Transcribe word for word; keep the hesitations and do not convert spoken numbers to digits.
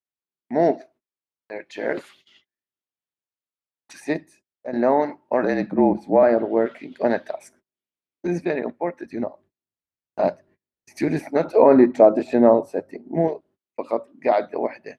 move their chairs to sit alone or in groups while working on a task. This is very important, you know, that students not only traditional setting, مو فقط قاعدة واحدة.